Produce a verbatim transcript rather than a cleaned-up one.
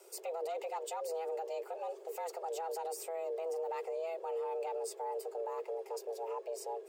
So people do pick up jobs and you haven't got the equipment. The first couple of jobs I just threw bins in the back of the ute, went home, gave them a spray and took them back, and the customers were happy. So